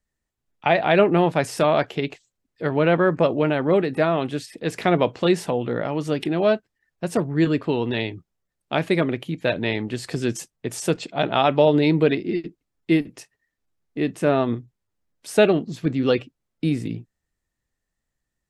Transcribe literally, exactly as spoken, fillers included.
I, I don't know if I saw a cake or whatever, but when I wrote it down, just as kind of a placeholder, I was like, you know what? That's a really cool name. I think I'm going to keep that name just because it's it's such an oddball name, but it it it, it um settles with you like easy.